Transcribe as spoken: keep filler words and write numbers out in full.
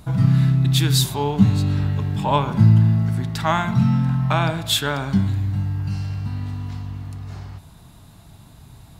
It just falls apart every time I try.